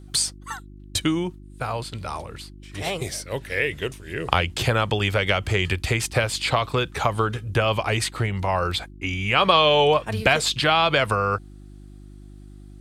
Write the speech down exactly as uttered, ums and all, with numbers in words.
two thousand dollars. Jeez. Okay, good for you. I cannot believe I got paid to taste test chocolate-covered Dove ice cream bars. Yummo. Best get- job ever.